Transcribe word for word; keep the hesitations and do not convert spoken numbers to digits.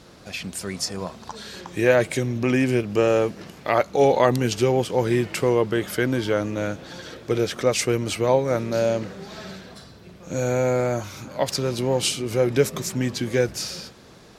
three two up. Yeah, I couldn't believe it, but I, or I missed doubles or he throw a big finish, and uh, but that's clutch for him as well. And um, uh, after that, it was very difficult for me to get